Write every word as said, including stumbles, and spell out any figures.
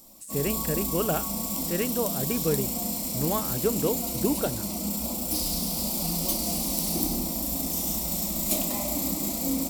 ᱥᱮᱨᱮᱧ ᱠᱟᱹᱨᱤᱜᱚᱞᱟᱜ ᱥᱮᱨᱮᱧ ᱫᱚ ᱟᱹᱰᱤ ᱵᱟᱹᱲᱤᱡ ᱾ ᱱᱚᱣᱟ ᱟᱸᱡᱚᱢ ᱫᱚ ᱫᱩᱠ ᱟᱱᱟᱜ ᱾